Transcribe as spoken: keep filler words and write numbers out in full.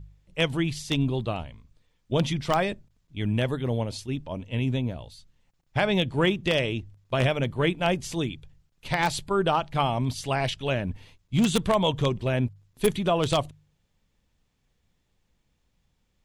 Every single dime. Once you try it, you're never going to want to sleep on anything else. Having a great day by having a great night's sleep. Casper.com slash Glenn. Use the promo code Glenn. fifty dollars off.